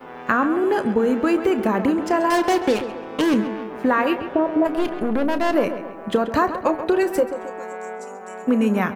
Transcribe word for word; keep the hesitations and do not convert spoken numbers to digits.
ᱟᱢ ᱱᱩᱱᱟᱹᱜ ᱵᱟᱹᱭ ᱵᱟᱹᱭᱛᱮ ᱜᱟᱹᱰᱤᱢ ᱪᱟᱞᱟᱣ ᱮᱫᱟ ᱡᱮ ᱤᱧ ᱯᱷᱞᱟᱭᱤᱴ ᱥᱟᱵ ᱞᱟᱹᱜᱤᱫ ᱩᱰᱟᱹᱱᱟᱰᱟ ᱨᱮ ᱡᱚᱛᱷᱟᱛ ᱚᱠᱛᱚ ᱨᱮ ᱥᱮᱴᱮᱨ ᱢᱤᱱᱟᱹᱧᱟ।